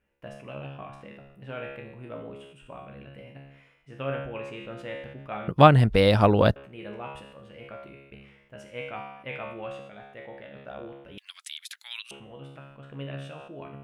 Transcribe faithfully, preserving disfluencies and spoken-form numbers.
tässä tulee olemaan haasteita. Ja se on ehkä niin kuin hyvä muistutus vaan välillä tehdä. Ja se toinen puoli siitä on se, että kukaan vanhempi ei halua, että niiden lapset on se eka tyyppi, tai se eka, eka vuosi, joka lähtee kokeilemaan jotain uutta innovatiivista koulutusmuutosta, koska mitä jos se on huono?